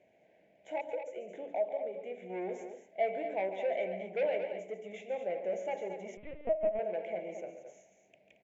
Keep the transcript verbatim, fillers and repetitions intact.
Topics include automotive rules, agriculture, and legal and institutional matters such as dispute settlement mechanisms.